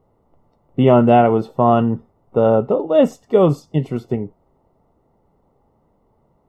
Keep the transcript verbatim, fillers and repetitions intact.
beyond that, it was fun. The the list goes interesting